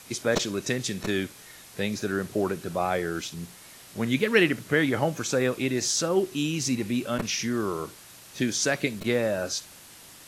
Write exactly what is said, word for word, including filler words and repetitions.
special attention to things that are important to buyers. And when you get ready to prepare your home for sale, it is so easy to be unsure, to second guess